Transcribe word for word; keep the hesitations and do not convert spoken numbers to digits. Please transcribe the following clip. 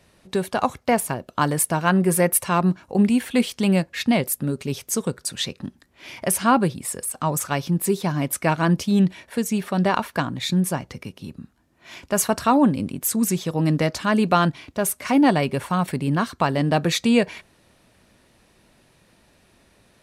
dürfte auch deshalb alles daran gesetzt haben, um die Flüchtlinge schnellstmöglich zurückzuschicken. Es habe, hieß es, ausreichend Sicherheitsgarantien für sie von der afghanischen Seite gegeben. Das Vertrauen in die Zusicherungen der Taliban, dass keinerlei Gefahr für die Nachbarländer bestehe,